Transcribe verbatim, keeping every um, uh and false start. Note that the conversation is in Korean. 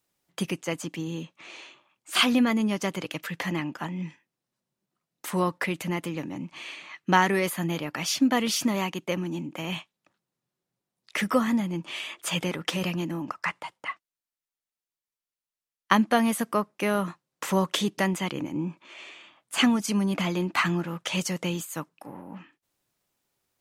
디귿자 집이 살림하는 여자들에게 불편한 건 부엌을 드나들려면 마루에서 내려가 신발을 신어야 하기 때문인데 그거 하나는 제대로 계량해 놓은 것 같았다. 안방에서 꺾여 부엌이 있던 자리는 창우지 문이 달린 방으로 개조돼 있었고